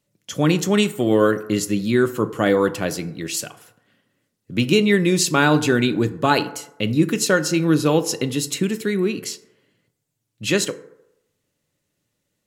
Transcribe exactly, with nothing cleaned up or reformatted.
twenty twenty-four is the year for prioritizing yourself. Begin your new smile journey with Byte, and you could start seeing results in just two to three weeks. Just